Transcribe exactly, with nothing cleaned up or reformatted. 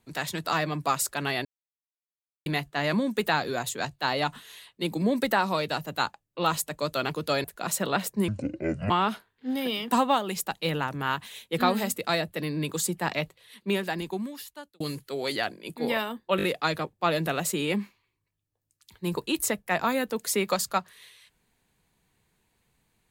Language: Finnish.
tässä nyt aivan paskana ja imettää ja mun pitää yösyöttää ja niin kuin mun pitää hoitaa tätä lasta kotona, kun toinetkaa sellaista niin kuin omaa niin. tavallista elämää. Ja kauheasti mm. ajattelin niin kuin sitä, että miltä niin kuin musta tuntuu ja niin kuin oli aika paljon tällaisia niin kuin itsekkäin ajatuksia, koska